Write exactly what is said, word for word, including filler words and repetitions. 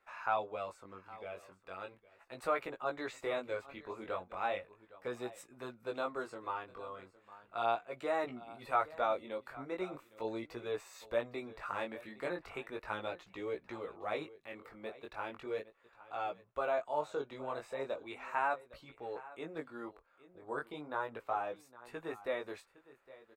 how well some of you guys have done. And so I can understand those people who don't buy it, because it's the, the numbers are mind-blowing. Uh, again, you talked about, you know, committing fully to this, spending time. If you're going to take the time out to do it, do it right and commit the time to it. Uh, but I also do want to say that we have people in the group working nine to fives to this day. There's